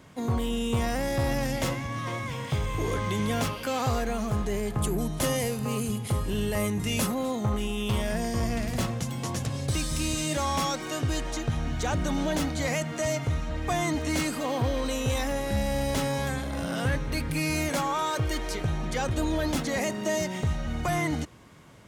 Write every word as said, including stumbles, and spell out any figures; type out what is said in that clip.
वड्डियां कारां दे झूटे भी लैंदी होनी है। टिकी रात बिच जद मंजे ते पैंदी होनी है। टिकी रात च जद मंजे ते पैंदी